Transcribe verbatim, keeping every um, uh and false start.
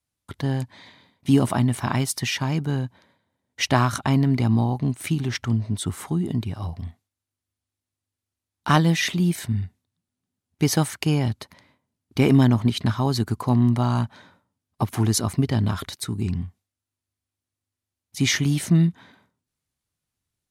wie auf eine vereiste Scheibe, stach einem der Morgen viele Stunden zu früh in die Augen. Alle schliefen, bis auf Gerd, der immer noch nicht nach Hause gekommen war, obwohl es auf Mitternacht zuging. Sie schliefen